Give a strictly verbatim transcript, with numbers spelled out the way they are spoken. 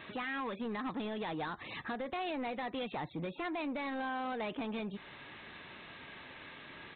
家，我是你的好朋友瑶瑶。好的，当然来到第二小时的下半段喽，来看看。